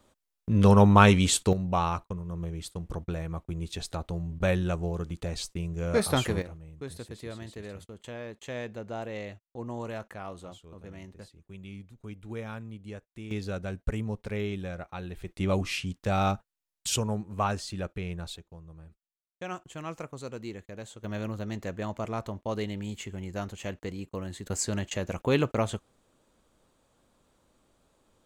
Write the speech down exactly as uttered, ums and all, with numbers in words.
non ho mai visto un bug, non ho mai visto un problema, quindi c'è stato un bel lavoro di testing. Questo è anche vero, questo sì, effettivamente sì, sì, è vero, sì. C'è, c'è da dare onore a causa, ovviamente. Sì. Quindi quei due anni di attesa dal primo trailer all'effettiva uscita sono valsi la pena, secondo me. C'è, una, c'è un'altra cosa da dire, che adesso che mi è venuta in mente, abbiamo parlato un po' dei nemici, che ogni tanto c'è il pericolo in situazione, eccetera. Quello però se...